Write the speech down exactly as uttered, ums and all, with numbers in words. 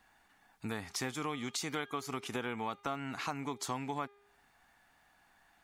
네, 제주로 유치될 것으로 기대를 모았던 한국 정보화